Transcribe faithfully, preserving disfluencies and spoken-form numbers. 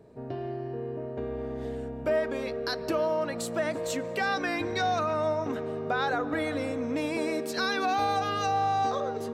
Baby, I don't expect you coming home, but I really need